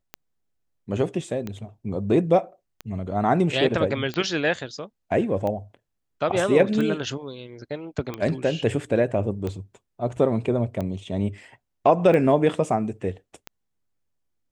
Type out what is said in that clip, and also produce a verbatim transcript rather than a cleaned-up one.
ما شفتش سادس، لا قضيت بقى. ما انا انا عندي يعني مشكله انت ما تقريبا. كملتوش للاخر صح؟ ايوه طبعا. طب يا اصل عم يا ما تقول لي انا ابني، شو يعني اذا كان انت ما انت انت كملتوش. شوف ثلاثة هتتبسط اكتر من كده ما تكملش يعني. قدر ان هو بيخلص عند التالت.